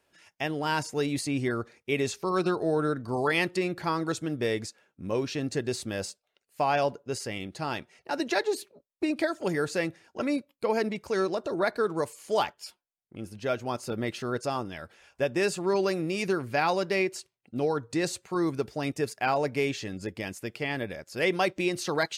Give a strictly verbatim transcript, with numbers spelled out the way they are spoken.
And lastly, you see here, it is further ordered granting Congressman Biggs' motion to dismiss, filed the same time. Now, the judge is being careful here, saying, let me go ahead and be clear, let the record reflect, means the judge wants to make sure it's on there, that this ruling neither validates nor disprove the plaintiff's allegations against the candidates. They might be insurrectionists.